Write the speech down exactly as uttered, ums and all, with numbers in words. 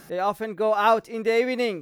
They often go out in the evening.